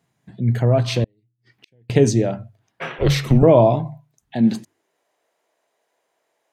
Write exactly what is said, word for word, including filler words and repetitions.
in Karachay, Cherkessia, Ushcumroa, and